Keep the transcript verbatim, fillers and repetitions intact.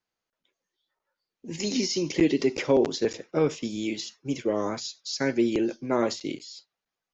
These included the calls of Orpheus, Mithras, Cybele, Nisus.